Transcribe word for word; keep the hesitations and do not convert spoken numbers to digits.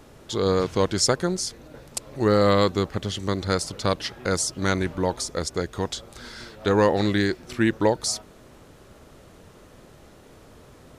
Uh, thirty seconds, where the participant has to touch as many blocks as they could. There are only three blocks.